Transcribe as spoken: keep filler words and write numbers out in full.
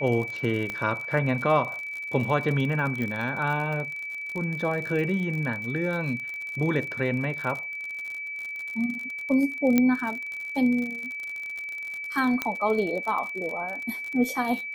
โอเคครับถ้าอย่างงั้นก็ผมพอจะมีแนะนำอยู่นะอ่าคุณจอยเคยได้ยินหนังเรื่อง Bullet Train ไหมครับ อืมคุ้นๆนะคะเป็นทางของเกาหลีหรือเปล่าหรือว่าไม่ใช่